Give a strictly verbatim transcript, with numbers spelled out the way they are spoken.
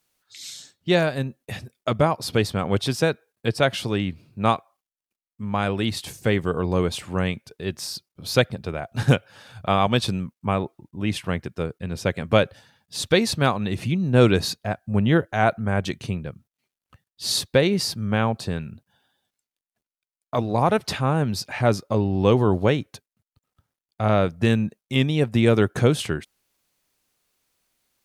Yeah, and about Space Mountain, which is that it's actually not my least favorite or lowest ranked. It's second to that. uh, I'll mention my least ranked at the in a second. But Space Mountain, if you notice at, when you're at Magic Kingdom, Space Mountain a lot of times has a lower weight uh, than any of the other coasters.